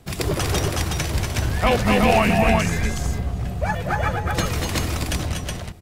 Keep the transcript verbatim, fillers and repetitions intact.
Help me, boys!